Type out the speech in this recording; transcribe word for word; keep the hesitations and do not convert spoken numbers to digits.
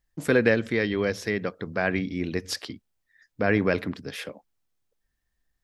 Philadelphia, U S A, Doctor Barry E. Litsky. Barry, welcome to the show.